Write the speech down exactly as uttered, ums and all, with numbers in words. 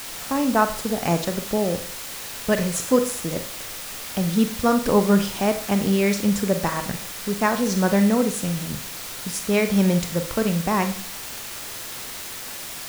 climbed up to the edge of the pole, but his foot slipped, and he plumped over head and ears into the batter, without his mother noticing him, who stared him into the pudding bag.